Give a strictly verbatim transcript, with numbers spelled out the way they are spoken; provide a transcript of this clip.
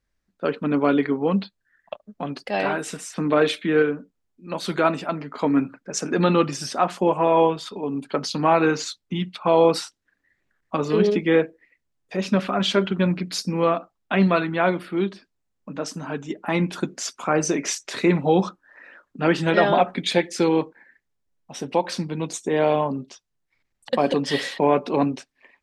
Da habe ich mal eine Weile gewohnt. Und da Geil. ist es zum Beispiel noch so gar nicht angekommen. Da ist halt immer nur dieses Afro-Haus und ganz normales Deep-House. Also Mhm. richtige Techno-Veranstaltungen gibt's nur einmal im Jahr gefühlt. Und das sind halt die Eintrittspreise extrem hoch. Und da habe ich ihn halt auch mal Ja. abgecheckt, so was für Boxen benutzt er und so weiter und so fort. Und